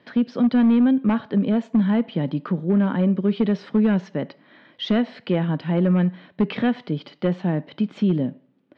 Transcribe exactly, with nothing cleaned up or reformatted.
Betriebsunternehmen macht im ersten Halbjahr die Corona-Einbrüche des Frühjahrs wett. Chef Gerhard Heilemann bekräftigt deshalb die Ziele.